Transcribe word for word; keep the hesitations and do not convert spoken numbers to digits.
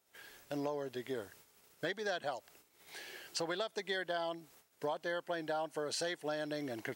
and lowered the gear. Maybe that helped. So we left the gear down, brought the airplane down for a safe landing, and